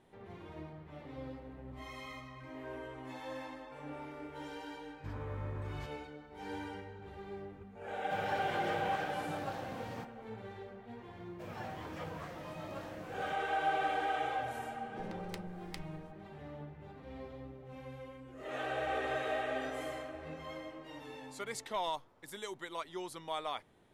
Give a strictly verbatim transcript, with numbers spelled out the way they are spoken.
So this car is a little bit like yours and my life.